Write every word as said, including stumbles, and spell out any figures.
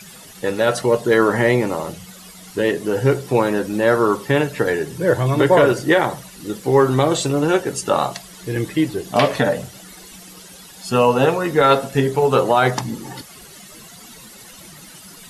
and that's what they were hanging on. They the hook point had never penetrated. They're hung on because the yeah, the forward motion of the hook had stopped. It impedes it. Okay. So then we got the people that like